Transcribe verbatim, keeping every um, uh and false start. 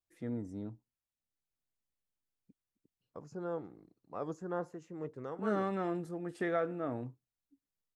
filmezinho. Mas você não, mas você não assiste muito, não, Não, mano? não, não sou muito chegado, não.